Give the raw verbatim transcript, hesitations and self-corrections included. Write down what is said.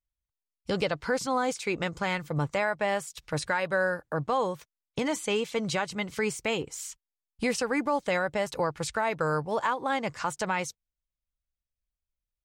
You'll get a personalized treatment plan from a therapist, prescriber, or both in a safe and judgment-free space. Your Cerebral therapist or prescriber will outline a customized